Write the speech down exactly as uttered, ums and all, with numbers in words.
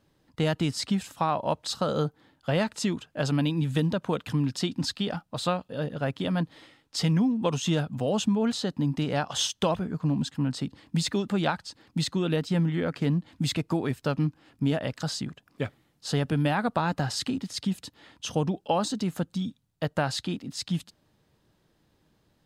det er, at det er et skift fra at optræde reaktivt, altså man egentlig venter på, at kriminaliteten sker, og så øh, reagerer man, til nu, hvor du siger, at vores målsætning, det er at stoppe økonomisk kriminalitet. Vi skal ud på jagt, vi skal ud og lære de her miljøer at kende, vi skal gå efter dem mere aggressivt. Ja. Så jeg bemærker bare, at der er sket et skift. Tror du også, det er fordi, at der er sket et skift